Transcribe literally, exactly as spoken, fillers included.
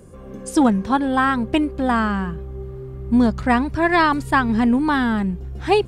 ส่วนท่อนล่างเป็นปลาเมื่อครั้งพระรามสั่งหนุมานให้